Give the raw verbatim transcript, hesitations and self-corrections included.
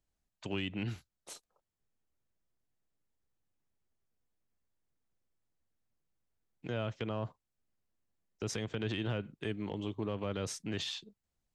Druiden. Ja, genau. Deswegen finde ich ihn halt eben umso cooler, weil er es nicht